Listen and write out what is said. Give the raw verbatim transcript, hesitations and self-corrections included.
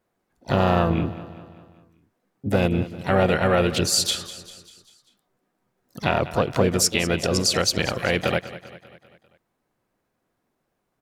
um, then I rather I rather just uh, play play this game that doesn't stress me out, right? That I